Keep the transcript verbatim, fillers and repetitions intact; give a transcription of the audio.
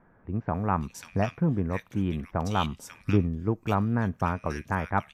ถึงสองลำและเครื่องบินรบจีนสองลำบินลุกล้ำน่านฟ้าเกาหลีใต้ครับ